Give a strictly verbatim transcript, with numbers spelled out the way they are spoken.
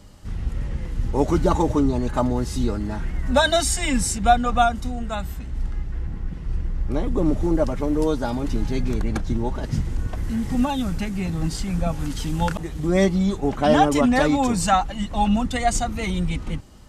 okujjako okunyanika mu nsi yonna bano sinsi bano bantu nga ffe naye gwe mukunda batondowoozamu nti ntegeera ebikiriwo kati nkumanyi otegeera onsinga buli kimu lweri okayana lwa taito nebuuza omuntu eyasaveeyingidde